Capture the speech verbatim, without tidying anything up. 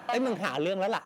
เอ้ยมึงหาเรื่องแล้วล่ะ